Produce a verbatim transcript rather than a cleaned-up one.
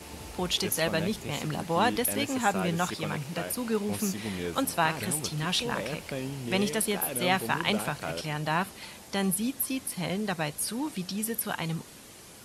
Brot steht selber nicht mehr im Labor, deswegen haben wir noch jemanden dazugerufen, und zwar Christina Schlagheck. Wenn ich das jetzt sehr vereinfacht erklären darf, dann sieht sie Zellen dabei zu, wie diese zu einem